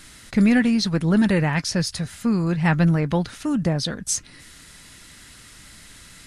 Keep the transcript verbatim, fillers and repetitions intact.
Communities with limited access to food have been labeled food deserts.